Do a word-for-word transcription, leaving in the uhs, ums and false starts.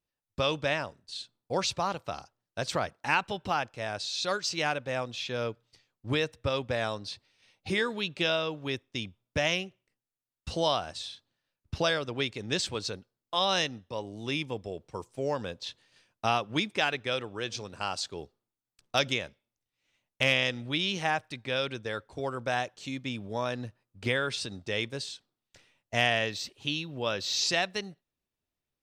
Bo Bounds, or Spotify. That's right, Apple Podcasts. Search the Out of Bounds Show with Bo Bounds. Here we go with the Bank Plus Player of the Week, and this was an unbelievable performance. Uh, we've got to go to Ridgeland High School again, and we have to go to their quarterback, Q B one, Garrison Davis, as he was seven